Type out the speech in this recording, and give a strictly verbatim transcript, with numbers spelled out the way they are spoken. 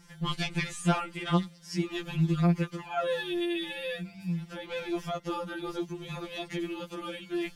Molto interessanti, no? Sì, mi è venuto anche a trovare tra i miei che ho fatto delle cose improvisate, mi è anche venuto a trovare il